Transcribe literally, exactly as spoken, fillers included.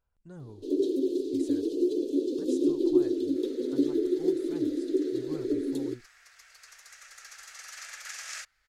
No, he said. Let's talk quietly, and like old friends we were before we...